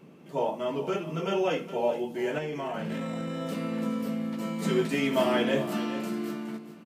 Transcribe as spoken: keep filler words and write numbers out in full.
chord. Now the, the middle eight chord will be an A minor to a D minor